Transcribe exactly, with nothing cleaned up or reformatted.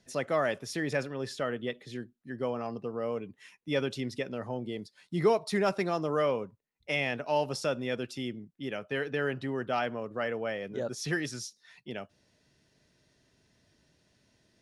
it's like, all right, the series hasn't really started yet because you're you're going onto the road and the other team's getting their home games. You go up two nothing on the road, and all of a sudden the other team, you know, they're they're in do or die mode right away, and the, yep. the series is, you know,